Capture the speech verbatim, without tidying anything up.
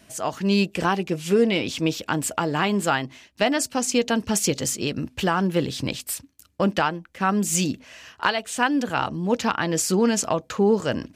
Auch nie, gerade gewöhne ich mich ans Alleinsein. Wenn es passiert, dann passiert es eben. Planen will ich nichts. Und dann kam sie. Alexandra, Mutter eines Sohnes, Autorin.